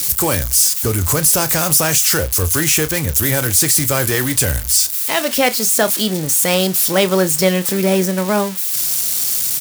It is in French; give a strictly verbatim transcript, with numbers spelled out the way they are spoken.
Quince. Go to quince.com slash trip for free shipping and three sixty-five day returns. Ever catch yourself eating the same flavorless dinner three days in a row?